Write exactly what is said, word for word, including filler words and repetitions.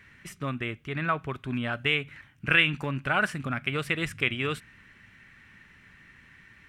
donde tienen la oportunidad de reencontrarse con aquellos seres queridos